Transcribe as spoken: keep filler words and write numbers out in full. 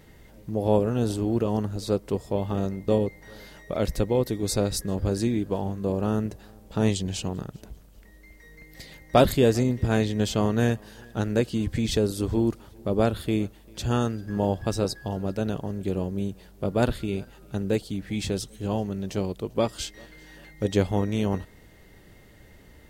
مقارن ظهور آن حضرت رو خواهند داد و ارتباط گسست ناپذیری با آن دارند پنج نشانند. برخی از این پنج نشانه اندکی پیش از ظهور و برخی چند ماه پس از آمدن آن گرامی و برخی اندکی پیش از قیام نجات و بخش و جهانی آن